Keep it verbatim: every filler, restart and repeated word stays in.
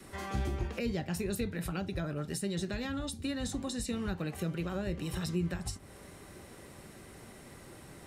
Ella, que ha sido siempre fanática de los diseños italianos, tiene en su posesión una colección privada de piezas vintage.